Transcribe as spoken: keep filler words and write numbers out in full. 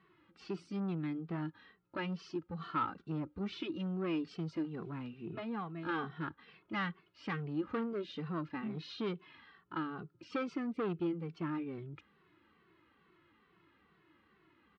其实你们的关系不好也不是因为先生有外遇，没有没有啊哈。那想离婚的时候反而是啊、呃、先生这边的家人